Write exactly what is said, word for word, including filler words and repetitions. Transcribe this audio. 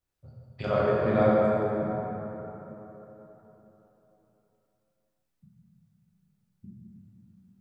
ايه رأيك نلعب؟